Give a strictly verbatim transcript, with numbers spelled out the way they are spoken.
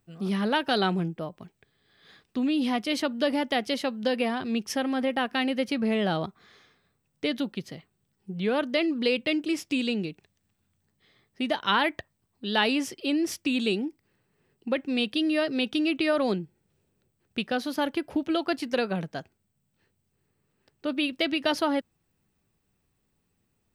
ह्याला कला म्हणतो आपण. तुम्ही ह्याचे शब्द घ्या, त्याचे शब्द घ्या, मिक्सरमध्ये टाका आणि त्याची भेळ लावा. ते चुकीचं आहे. You are then ब्लेटंटली stealing it. See the art lies in stealing but making your making it your own. पिकासोसारखे खूप लोक चित्र काढतात. तो पि ते पिकासो आहेत.